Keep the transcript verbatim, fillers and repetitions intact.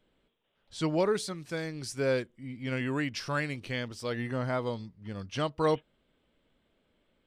So what are some things that, you know, you read training camp, it's like, are you going to have them, you know, jump rope